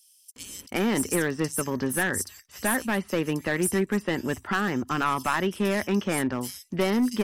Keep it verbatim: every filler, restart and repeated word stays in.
And irresistible desserts. Start by saving thirty-three percent with Prime on all body care and candles. Then get